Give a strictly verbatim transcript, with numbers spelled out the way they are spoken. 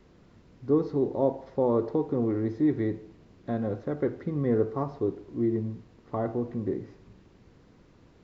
Those who opt for a token will receive it and a separate pin mailer password within five working days.